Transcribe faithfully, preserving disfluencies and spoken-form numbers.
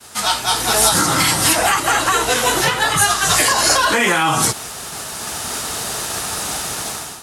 Anyhow.